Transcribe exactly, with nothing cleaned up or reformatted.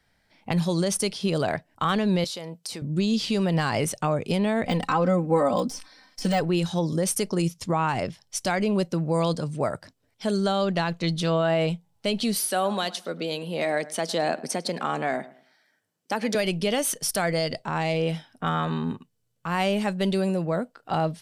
and holistic healer on a mission to rehumanize our inner and outer worlds so that we holistically thrive, starting with the world of work. Hello, Doctor Joy. Thank you so much for being here. It's such a it's such an honor. Doctor Joy, to get us started, I um I have been doing the work of